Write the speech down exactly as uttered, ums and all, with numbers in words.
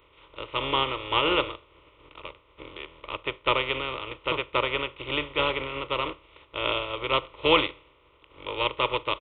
සම්මාන මල්ලම අර අතෙත් අරගෙන අනිත් අතෙත් අරගෙන කිහිලිත් ගහගෙන යන තරම් විරාට් කොහ්ලි වාර්තාපොත